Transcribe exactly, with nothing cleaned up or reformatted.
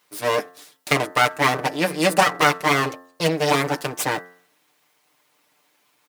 the kind of background, but you've, you've got background in the Anglican Church.